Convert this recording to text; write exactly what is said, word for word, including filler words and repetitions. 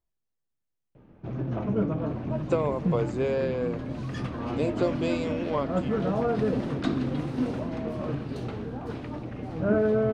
Então, rapaz, é. Tem também um aqui.